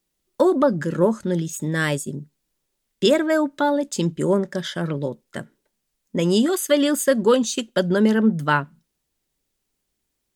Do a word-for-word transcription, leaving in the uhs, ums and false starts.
Оба грохнулись на земь. Первая упала чемпионка Шарлотта. На нее свалился гонщик под номером два.